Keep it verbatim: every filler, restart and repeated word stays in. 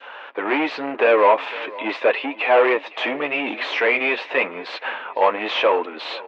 The reason thereof is that he carrieth too many extraneous things on his shoulders.